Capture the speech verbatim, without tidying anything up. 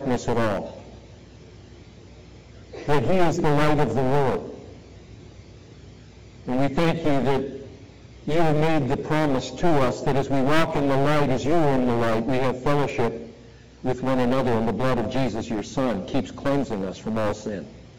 darkness at all. That He is the light of the world. And we thank You that You made the promise to us that as we walk in the light, as You are in the light, we have fellowship with one another, and the blood of Jesus, Your Son, keeps cleansing us from all sin.